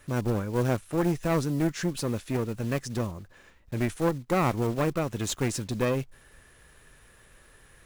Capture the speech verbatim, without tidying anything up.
My boy, we'll have forty thousand new troops on the field at the next dawn, and before God we'll wipe out the disgrace of today.